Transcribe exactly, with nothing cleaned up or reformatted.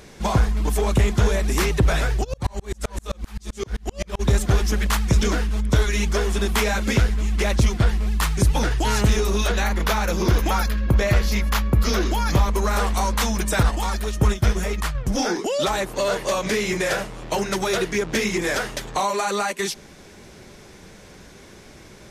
Before I came through, I had to hit the bank. Always toss up, you know that's what trippin' niggas do. Thirty goes in the V I P, got you this boot. Still hood, I can buy the hood. My bad, she good. Mob around all through the town. I wish one of you hate would. Life of a millionaire, on the way to be a billionaire. All I like is